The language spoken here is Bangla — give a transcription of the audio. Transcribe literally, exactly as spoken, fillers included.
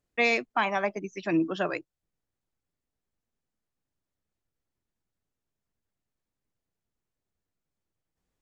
ফাইনাল একটা ডিসিশন নিবো সবাই।